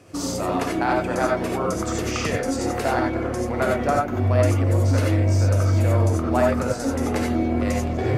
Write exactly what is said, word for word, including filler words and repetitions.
Um, after having worked two shifts in a factory, when I'm done complaining, he looks at me and says, you know, life doesn't mean anything.